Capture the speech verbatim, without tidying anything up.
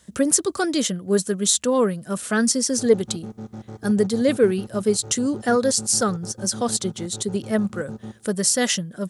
The principal condition was the restoring of Francis's liberty and the delivery of his two eldest sons as hostages to the emperor for the cession of